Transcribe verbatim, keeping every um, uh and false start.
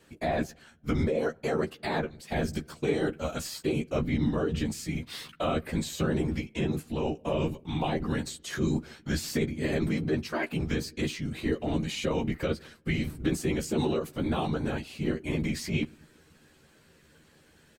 as the mayor, Eric Adams, has declared a state of emergency uh, concerning the inflow of migrants to the city. And we've been tracking this issue here on the show because we've been seeing a similar phenomena here in D C